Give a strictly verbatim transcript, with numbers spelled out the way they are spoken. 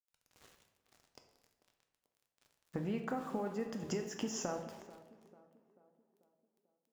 вика ходит в детский сад